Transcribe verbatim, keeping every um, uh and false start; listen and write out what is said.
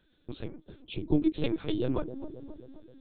成全攻擊性係因為